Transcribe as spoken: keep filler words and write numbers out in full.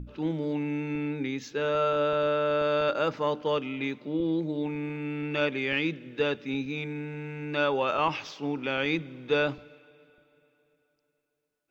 النساء فطلقوهن لعدتهن وأحصوا العدة